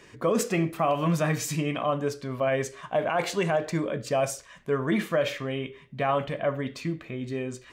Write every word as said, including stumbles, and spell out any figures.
ghosting problems I've seen on this device. I've actually had to adjust the refresh rate down to every two pages.